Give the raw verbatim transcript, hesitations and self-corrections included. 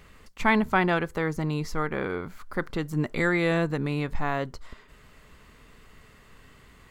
trying to find out if there's any sort of cryptids in the area that may have had